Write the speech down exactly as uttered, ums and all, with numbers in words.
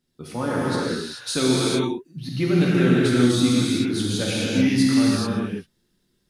The fire is. So, given that there is no secret that this recession is kind of